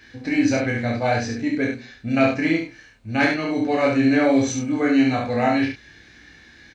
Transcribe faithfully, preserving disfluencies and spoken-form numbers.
три запетка дваесет и пет на три најмногу поради неосудување на поранешни